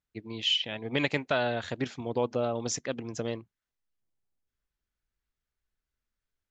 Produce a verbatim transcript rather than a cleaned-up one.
يجيبنيش يعني، بما انك انت خبير في الموضوع ده وماسك ابل من زمان.